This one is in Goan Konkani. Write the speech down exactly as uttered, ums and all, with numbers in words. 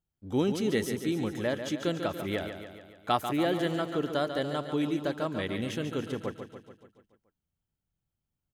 गोंयची रेसिपी म्हटल्यार चिकन काफ्रियाल. काफ्रियाल जेन्ना करता तेन्ना पयलीं ताका मॅरिनेशन करचें पडटा.